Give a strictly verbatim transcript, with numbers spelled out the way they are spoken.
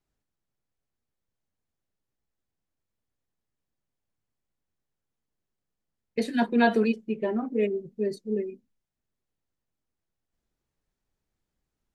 Es una zona turística, ¿no? Que, que suele ir.